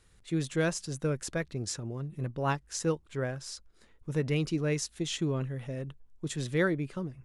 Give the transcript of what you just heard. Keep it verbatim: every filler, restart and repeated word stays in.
She was dressed as though expecting someone, in a black silk dress, with a dainty lace fichu on her head, which was very becoming.